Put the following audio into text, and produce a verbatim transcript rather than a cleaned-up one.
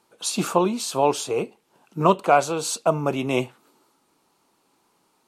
Si feliç vols ser, no et cases amb mariner.